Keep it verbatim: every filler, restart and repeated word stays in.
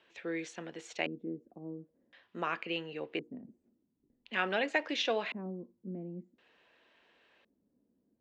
through some of the stages of marketing your business. Now, I'm not exactly sure how many